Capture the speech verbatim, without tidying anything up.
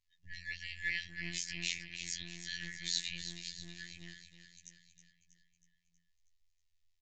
Railway station is on the Huddersfield line.